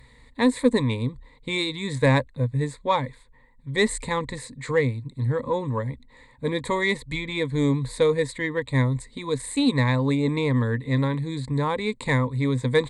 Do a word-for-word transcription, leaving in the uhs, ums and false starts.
As for the name, he had used that of his wife, Viscountess Drane, in her own right, a notorious beauty of whom, so history recounts, he was senilely enamored, and on whose naughty account he was eventually